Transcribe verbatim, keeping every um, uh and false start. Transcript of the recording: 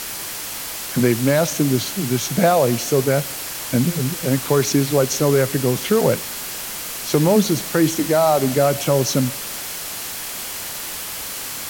And they've massed in this this valley so that, and, and, and of course the Israelites know they have to go through it. So Moses prays to God, and God tells him,